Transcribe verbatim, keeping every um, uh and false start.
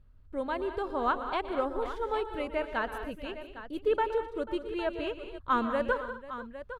প্রমাণিত হওয়া এক রহস্যময় ক্রেতার কাছ থেকে ইতিবাচক প্রতিক্রিয়া পেয়ে আমরা তো আমরা তো